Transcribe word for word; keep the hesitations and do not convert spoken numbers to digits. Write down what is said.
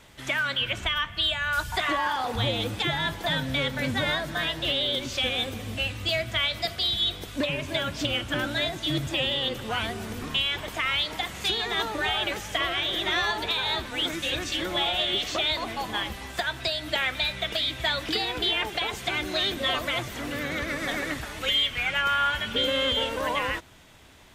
Don't you just how I feel? So wake up the members of my nation. It's your time to be. There's no chance unless you take one. And the time to see the brighter side of every situation. Some things are meant to be, so give me your best and leave the rest. Leave it all to me.